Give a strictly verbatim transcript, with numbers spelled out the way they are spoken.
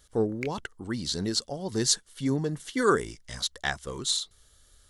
"For what reason is all this fume and fury?" asked Athos.